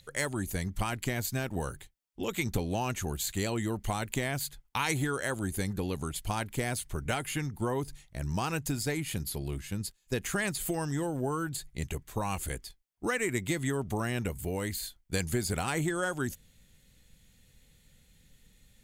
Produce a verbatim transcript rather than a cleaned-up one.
Everything Podcast Network. Looking to launch or scale your podcast? I Hear Everything delivers podcast production, growth, and monetization solutions that transform your words into profit. Ready to give your brand a voice? Then visit I Hear Everything.